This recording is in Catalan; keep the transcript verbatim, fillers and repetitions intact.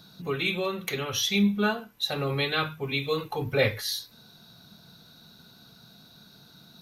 Un polígon que no és simple s'anomena polígon complex.